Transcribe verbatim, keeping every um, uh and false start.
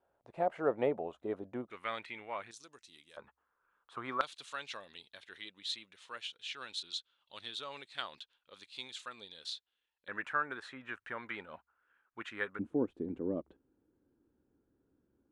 The capture of Naples gave the Duke of Valentinois his liberty again, so he left the French army after he had received fresh assurances on his own account of the king's friendliness, and returned to the siege of Piombino, which he had been forced to interrupt.